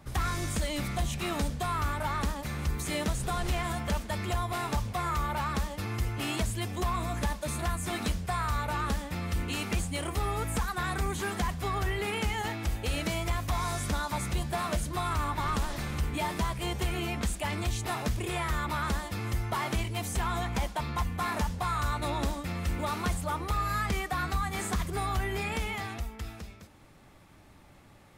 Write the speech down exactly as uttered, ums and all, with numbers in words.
Танцы в точке удара, всего сто метров до клевого пара. И если плохо, то сразу гитара, и песни рвутся наружу, как пули. И меня поздно воспиталась мама, я, как и ты, бесконечно упряма. Поверь мне, все это по барабану. Ломать сломали, да но не согнули.